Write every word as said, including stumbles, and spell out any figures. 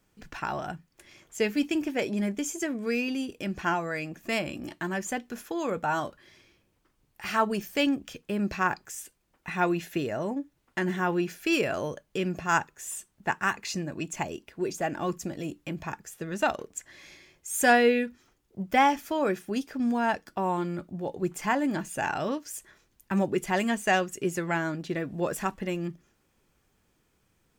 power. So if we think of it, you know, this is a really empowering thing. And I've said before about how we think impacts how we feel, and how we feel impacts the action that we take, which then ultimately impacts the result. So therefore, if we can work on what we're telling ourselves, and what we're telling ourselves is around, you know, what's happening